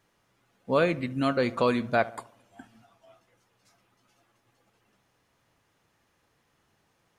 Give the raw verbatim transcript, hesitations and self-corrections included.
Why did not I call you back?